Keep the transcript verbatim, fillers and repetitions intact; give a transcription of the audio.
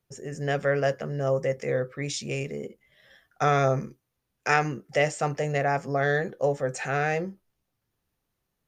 is never let them know that they're appreciated. Um, I'm that's something that I've learned over time.